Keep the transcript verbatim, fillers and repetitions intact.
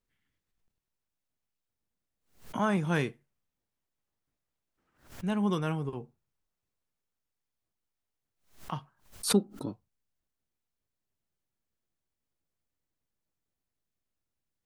はいはい。なるほど、なるほど。あ、そっか。